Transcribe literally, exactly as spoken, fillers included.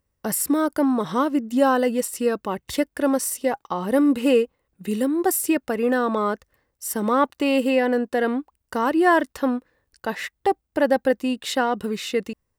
अस्माकं महाविद्यालयस्य पाठ्यक्रमस्य आरम्भे विलम्बस्य परिणामात् समाप्तेः अनन्तरं कार्यार्थं कष्टप्रदप्रतीक्षा भविष्यति।